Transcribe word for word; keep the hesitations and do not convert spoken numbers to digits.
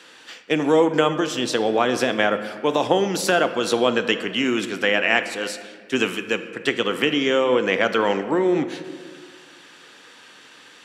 In road numbers, and you say, well, why does that matter? Well, the home setup was the one that they could use because they had access to the, the particular video and they had their own room.